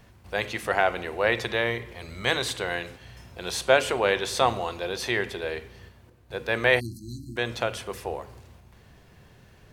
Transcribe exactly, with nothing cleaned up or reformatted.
Thank you for having your way today and ministering in a special way to someone that is here today that they may have been touched before.